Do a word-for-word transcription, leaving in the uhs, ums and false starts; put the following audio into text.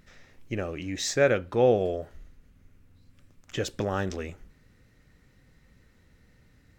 you know, you set a goal just blindly.